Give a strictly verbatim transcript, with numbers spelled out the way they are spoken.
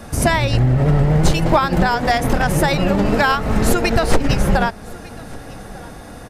sei cinquanta a destra, sei lunga, subito a sinistra.